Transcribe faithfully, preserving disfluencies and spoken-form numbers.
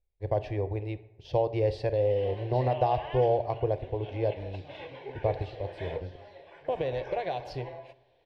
che faccio io, quindi so di essere non adatto a quella tipologia di, di partecipazione. Va bene, ragazzi,